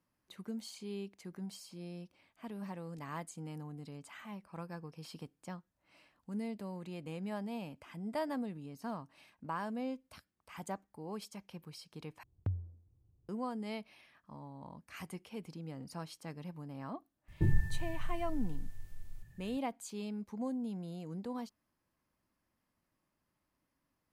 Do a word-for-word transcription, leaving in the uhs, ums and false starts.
조금씩 조금씩 하루하루 나아지는 오늘을 잘 걸어가고 계시겠죠? 오늘도 우리의 내면의 단단함을 위해서 마음을 탁 다잡고 시작해 보시기를 바랍니다. 응원을 어, 가득 해드리면서 시작을 해보네요. 최하영님, 매일 아침 부모님이 운동하시